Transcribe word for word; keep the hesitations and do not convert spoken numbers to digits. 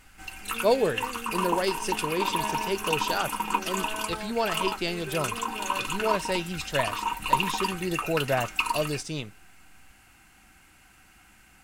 forward in the right situations to take those shots. And if you want to hate Daniel Jones, if you want to say he's trash, that he shouldn't be the quarterback of this team,